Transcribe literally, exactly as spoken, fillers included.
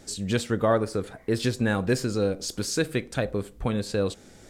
just regardless of, it's just now, this is a specific type of point of sales.